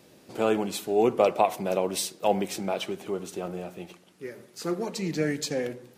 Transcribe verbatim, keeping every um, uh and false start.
Pelly when he's forward, but apart from that, I'll just I'll mix and match with whoever's down there, I think. Yeah. So what do you do to